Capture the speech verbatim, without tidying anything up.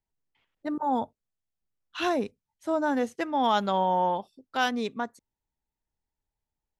でもはい、そうなんです。でも、あの、他にまち